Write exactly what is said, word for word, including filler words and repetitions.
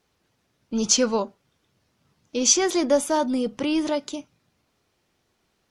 Ничего, исчезли досадные призраки.